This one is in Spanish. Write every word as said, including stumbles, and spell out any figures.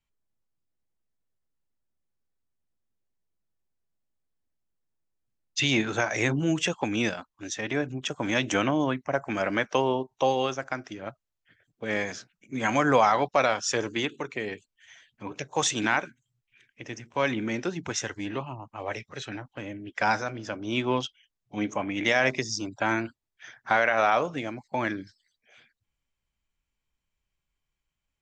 Sí, o sea, es mucha comida, en serio, es mucha comida. Yo no doy para comerme todo, toda esa cantidad. Pues, digamos, lo hago para servir porque me gusta cocinar este tipo de alimentos y pues servirlos a, a varias personas, pues, en mi casa, mis amigos o mis familiares que se sientan agradados, digamos, con el...